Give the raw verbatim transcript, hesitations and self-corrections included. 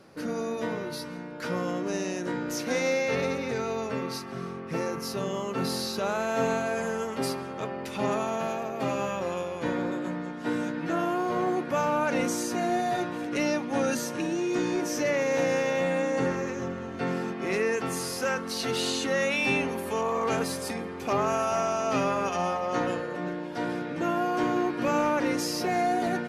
Coast coming in tails, heads on a silence apart. Nobody said it was easy. It's such a shame for us to part. Nobody said